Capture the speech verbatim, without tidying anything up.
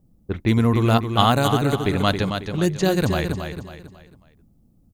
ടീമിനോടുള്ള ആരാധകരുടെ പെരുമാറ്റം ലജ്ജാകരമായിരുന്നു.